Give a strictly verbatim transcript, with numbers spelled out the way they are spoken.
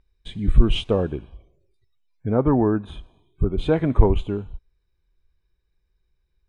you first started. In other words, for the second coaster,